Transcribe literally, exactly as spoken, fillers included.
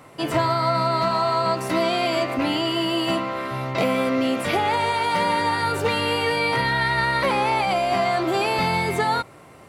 He talks with me and he tells me that I am his own.